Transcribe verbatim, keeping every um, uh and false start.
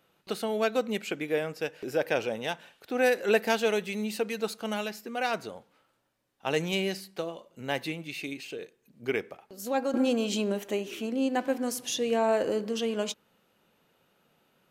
To są łagodnie przebiegające zakażenia, które lekarze rodzinni sobie doskonale z tym radzą. Ale nie jest to na dzień dzisiejszy grypa. Złagodnienie zimy w tej chwili na pewno sprzyja dużej ilości